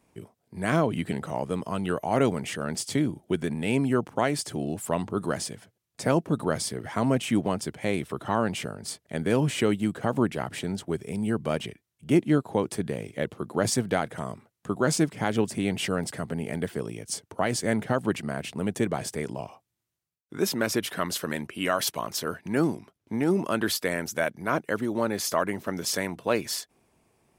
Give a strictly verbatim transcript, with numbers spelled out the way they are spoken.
Now you can call them on your auto insurance too with the Name Your Price tool from Progressive. Tell Progressive how much you want to pay for car insurance, and they'll show you coverage options within your budget. Get your quote today at Progressive dot com. Progressive Casualty Insurance Company and Affiliates. Price and coverage match limited by state law. This message comes from N P R sponsor Noom. Noom understands that not everyone is starting from the same place.